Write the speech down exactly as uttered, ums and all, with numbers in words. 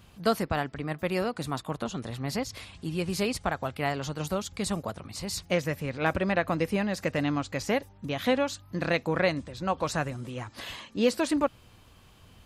doce para el primer periodo, que es más corto, son tres meses, y dieciséis para cualquiera de los otros dos, que son cuatro meses. Es decir, la primera condición es que tenemos que ser viajeros recurrentes, no cosa de un día. Y esto es importante.